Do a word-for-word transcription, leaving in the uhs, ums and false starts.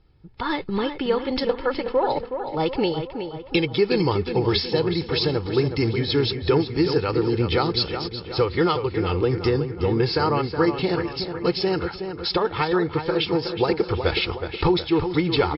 but might be open to the perfect role, like me. In a given month, over seventy percent of LinkedIn users don't visit other leading job sites. So if you're not looking on LinkedIn, you'll miss out on great candidates like Sandra. Start hiring professionals like a professional. Post your free job